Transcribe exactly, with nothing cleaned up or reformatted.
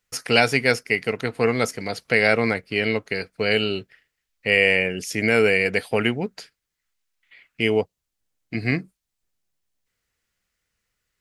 clásicas que creo que fueron las que más pegaron aquí en lo que fue el, el cine de, de Hollywood. Y, bu- ujú.